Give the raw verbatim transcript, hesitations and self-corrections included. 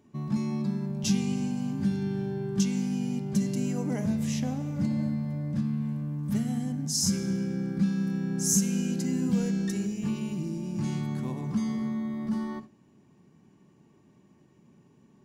G, G to D over F sharp, then C, C to a D chord.